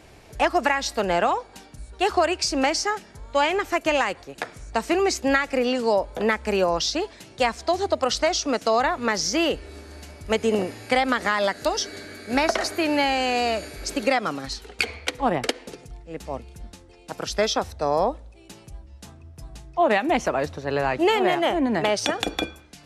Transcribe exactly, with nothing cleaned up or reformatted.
Έχω βράσει το νερό και έχω ρίξει μέσα το ένα φακελάκι. Το αφήνουμε στην άκρη λίγο να κρυώσει και αυτό θα το προσθέσουμε τώρα μαζί με την κρέμα γάλακτος μέσα στην, ε, στην κρέμα μας. Ωραία. Λοιπόν, θα προσθέσω αυτό. Ωραία, μέσα βάζεις το ζελεδάκι. Ναι, ναι, ναι, ναι, ναι, ναι. Μέσα.